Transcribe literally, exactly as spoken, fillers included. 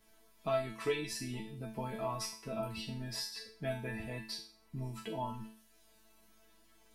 "Are you crazy?" the boy asked the alchemist when they had moved on.